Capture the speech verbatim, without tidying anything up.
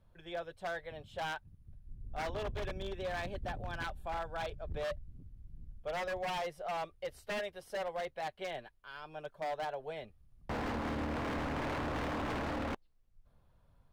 to the other target and shot. A little bit of me there. I hit that one out far right a bit. But otherwise, um, it's starting to settle right back in. I'm going to call that a win.